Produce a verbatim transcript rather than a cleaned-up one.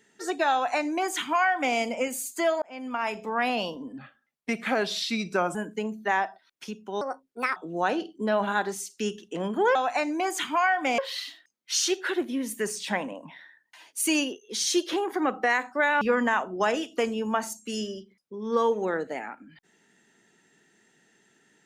ago, and Miz Harmon is still in my brain because she doesn't think that people not white know how to speak English. Oh, and Miz Harmon, she could have used this training. See, she came from a background, you're not white, then you must be lower than.